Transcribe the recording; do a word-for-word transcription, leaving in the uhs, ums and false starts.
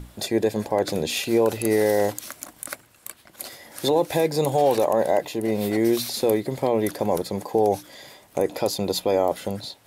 two different parts in the shield here. There's a lot of pegs and holes that aren't actually being used, so you can probably come up with some cool like custom display options.